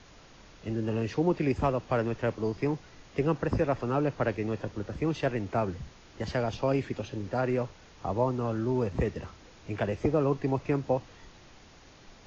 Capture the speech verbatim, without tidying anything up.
en donde los insumos utilizados para nuestra producción tengan precios razonables para que nuestra explotación sea rentable, ya sea gasoil, fitosanitarios, abonos, luz, etcétera, encarecidos en los últimos tiempos